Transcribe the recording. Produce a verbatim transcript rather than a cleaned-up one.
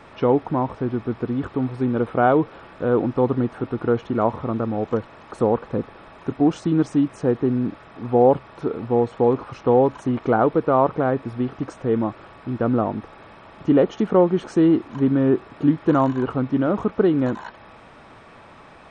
Joke gemacht hat über den Reichtum von seiner Frau äh, und damit für den grössten Lacher an dem Abend gesorgt hat. Der Bush seinerseits hat in Wort, wo das Volk versteht, sein Glauben dargelegt, ein wichtiges Thema in diesem Land. Die letzte Frage war, wie man die Leute einander wieder näher bringen könnte.